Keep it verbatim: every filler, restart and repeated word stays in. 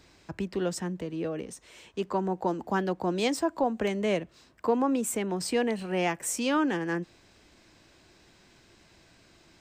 capítulos anteriores. Y como con, cuando comienzo a comprender cómo mis emociones reaccionan ante